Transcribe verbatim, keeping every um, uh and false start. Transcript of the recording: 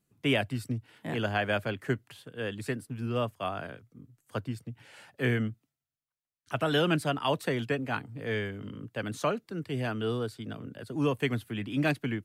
det er Disney, ja. Eller har i hvert fald købt øh, licensen videre fra, øh, fra Disney. Øhm, og der lavede man så en aftale dengang, øh, da man solgte den, det her med at sige, når man, altså udover fik man selvfølgelig et indgangsbeløb